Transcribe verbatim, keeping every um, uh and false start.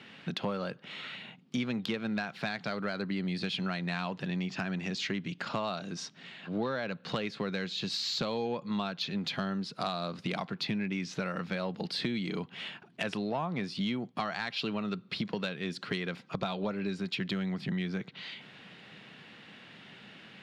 the toilet. Even given that fact, I would rather be a musician right now than any time in history, because we're at a place where there's just so much in terms of the opportunities that are available to you. As long as you are actually one of the people that is creative about what it is that you're doing with your music,